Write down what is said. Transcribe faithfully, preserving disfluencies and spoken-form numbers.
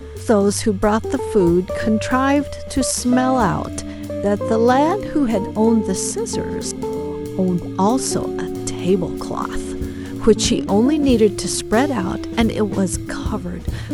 Those who brought the food contrived to smell out that the lad who had owned the scissors owned also a tablecloth, which he only needed to spread out, and it was covered